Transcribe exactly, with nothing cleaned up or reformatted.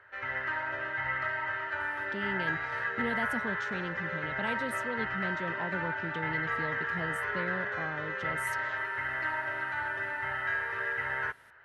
And, you know, that's a whole training component. But I just really commend you on all the work you're doing in the field, because there are just